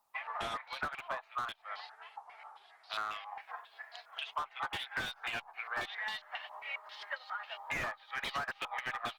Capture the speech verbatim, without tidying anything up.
Um, we're not going to play tonight, but um, just wanted to make sure the reactions. Yeah, because when you write something, we really have